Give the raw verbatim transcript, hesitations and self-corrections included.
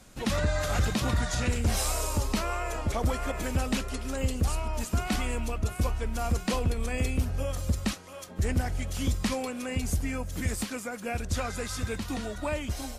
I can book a James. I wake up and I look at lanes, but this the pen, motherfucker, not a bowling lane. And I can keep going, lane still pissed, cause I got a charge they should've threw away.